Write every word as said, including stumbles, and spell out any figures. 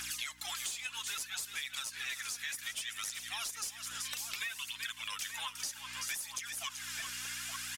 E o contínuo desrespeito às regras restritivas impostas, o Pleno do Tribunal de Contas decidiu por